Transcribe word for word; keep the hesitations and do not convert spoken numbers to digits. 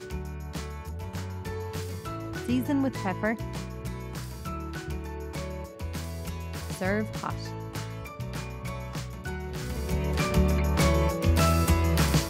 Season with pepper. Serve hot.